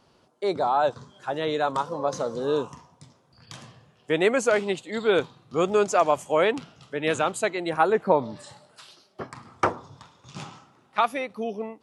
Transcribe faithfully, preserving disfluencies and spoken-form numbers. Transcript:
Egal, kann ja jeder machen, was er will. Wir nehmen es euch nicht übel, würden uns aber freuen, wenn ihr Samstag in die Halle kommt. Kaffee, Kuchen